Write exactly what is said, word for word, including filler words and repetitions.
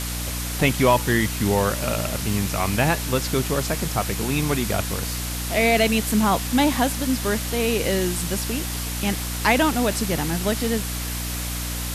thank you all for your uh, opinions on that. Let's go to our second topic. Aline, what do you got for us? All right, I need some help. My husband's birthday is this week, and I don't know what to get him. I've looked at his